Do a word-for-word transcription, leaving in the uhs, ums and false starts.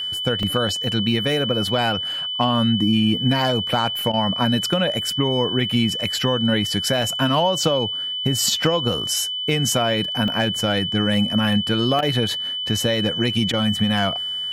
thirty-first. It'll be available as well on the Now platform, and it's going to explore Ricky's extraordinary success and also his struggles inside and outside the ring. And I am delighted to say that Ricky joins me now.